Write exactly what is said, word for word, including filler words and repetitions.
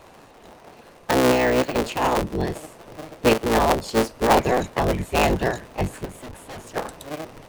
Unmarried and childless, he acknowledged his brother Alexander as his successor.